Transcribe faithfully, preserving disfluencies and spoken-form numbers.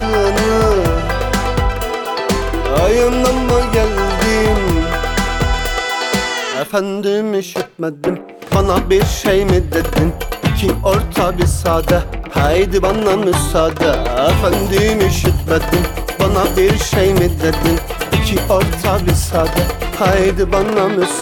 Ayımlanma geldim. Efendim işitmedim, bana bir şey mi dedin? İki orta bir sade, haydi bana müsaade. Efendim işitmedim, bana bir şey mi dedin? İki orta bir sade, haydi bana müsaade.